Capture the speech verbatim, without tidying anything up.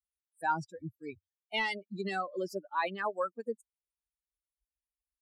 faster and free. And, you know, Elizabeth, I now work with a